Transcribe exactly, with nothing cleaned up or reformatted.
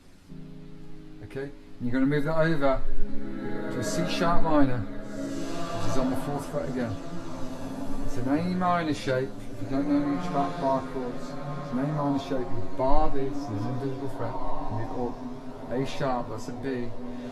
Okay, and you're going to move that over to a C sharp minor, which is on the fourth fret again. It's an A minor shape. If you don't know much about bar chords, it's an A minor shape. You bar this, there's an invisible fret, and you go A sharp, that's a B.